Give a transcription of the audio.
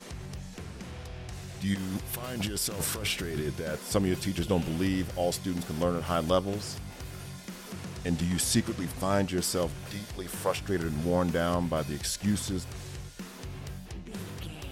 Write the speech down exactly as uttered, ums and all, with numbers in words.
Do you find yourself frustrated that some of your teachers don't believe all students can learn at high levels? And do you secretly find yourself deeply frustrated and worn down by the excuses